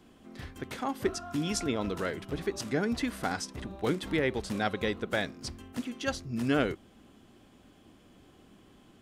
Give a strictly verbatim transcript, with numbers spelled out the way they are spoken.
The car fits easily on the road, but if it's going too fast, it won't be able to navigate the bends, and you just know